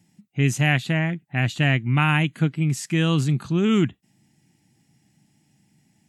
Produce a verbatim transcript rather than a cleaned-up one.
His hashtag, hashtag my cooking skills include